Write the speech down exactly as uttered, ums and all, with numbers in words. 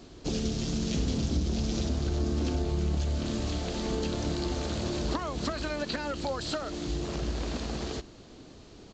Crew, President accounted for, sir.